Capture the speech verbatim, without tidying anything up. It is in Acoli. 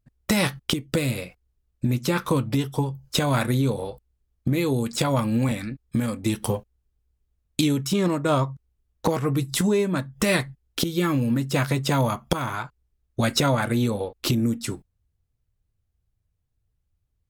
tek ki pe ni cako odiko cawa aryo me o cawa angwen me odiko. I otieno dok koth obicwe matek ki yamo me cake cawa apar wa cawa aryo ki nucu.